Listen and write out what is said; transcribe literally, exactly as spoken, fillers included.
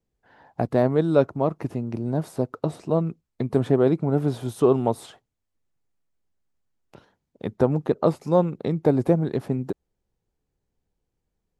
هتعمل لك ماركتنج لنفسك اصلا. انت مش هيبقى ليك منافس في السوق المصري. انت ممكن اصلا انت اللي تعمل ايفنت.